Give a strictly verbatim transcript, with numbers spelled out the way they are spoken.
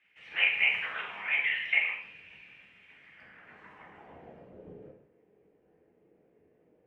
Make things a little more interesting.